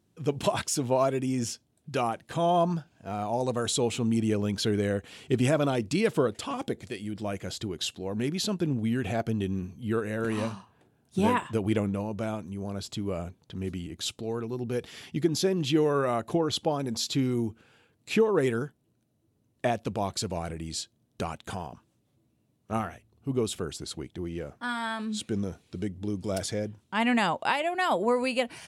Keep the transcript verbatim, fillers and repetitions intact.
the box of oddities dot com. Uh, all of our social media links are there. If you have an idea for a topic that you'd like us to explore, maybe something weird happened in your area yeah. that, that we don't know about and you want us to uh, to maybe explore it a little bit, you can send your uh, correspondence to curator at the box of oddities dot com. All right. Who goes first this week? Do we uh, um, spin the, the big blue glass head? I don't know. I don't know. Were we gonna?